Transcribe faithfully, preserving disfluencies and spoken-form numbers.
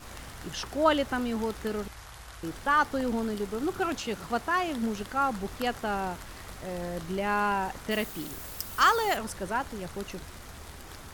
І в школі там його тероризували, і тато його не любив. Ну, коротше, хватає в мужика букета е, для терапії. Але розказати я хочу